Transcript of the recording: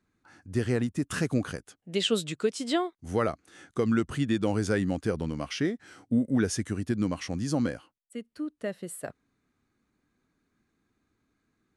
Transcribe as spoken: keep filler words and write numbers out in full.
Des réalités très concrètes. Des choses du quotidien? Voilà, comme le prix des denrées alimentaires dans nos marchés ou, ou la sécurité de nos marchandises en mer. C'est tout à fait ça.